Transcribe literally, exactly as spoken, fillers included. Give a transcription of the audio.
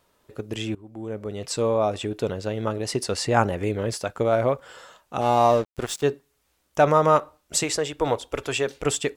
jako drží hubu nebo něco a že ju to nezajímá, kde si co si, já nevím, nic takového. A prostě ta máma si jí snaží pomoct, protože prostě